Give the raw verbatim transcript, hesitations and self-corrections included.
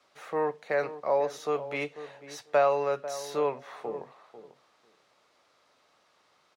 Sulfur can also be spelled sulphur.